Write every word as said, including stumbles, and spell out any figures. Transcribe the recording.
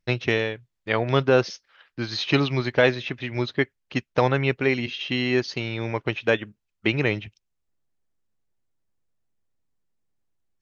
Gente, é, é uma das dos estilos musicais e tipos de música que estão na minha playlist, assim, uma quantidade bem grande.